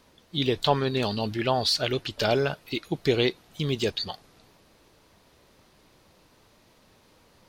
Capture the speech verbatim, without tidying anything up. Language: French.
Il est emmené en ambulance à l'hôpital et opéré immédiatement.